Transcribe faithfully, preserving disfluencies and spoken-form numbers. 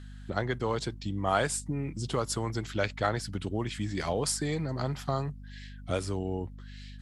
angedeutet, die meisten Situationen sind vielleicht gar nicht so bedrohlich, wie sie aussehen am Anfang. Also